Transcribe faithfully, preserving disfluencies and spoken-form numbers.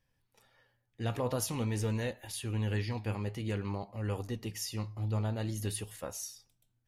L'implantation de maisonnets sur une région permet également leur détection dans l'analyse de surface.